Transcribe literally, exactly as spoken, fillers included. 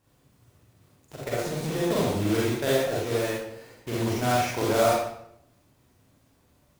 Tak já si myslím, že je to důležité a že je možná škoda